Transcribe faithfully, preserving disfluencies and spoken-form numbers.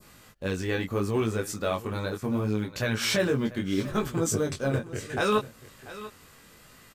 äh, sich an die Konsole setzen darf und dann einfach mal so eine kleine Schelle mitgegeben. so eine kleine, also, also